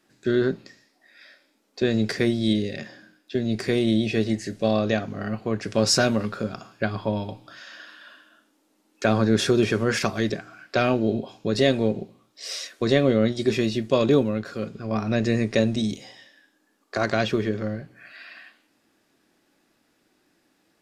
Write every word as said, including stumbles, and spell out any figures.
比如，对，你可以，就你可以一学期只报两门或者只报三门课，然后，然后就修的学分少一点。当然我，我我见过，我见过有人一个学期报六门课，哇，那真是干地，嘎嘎修学分。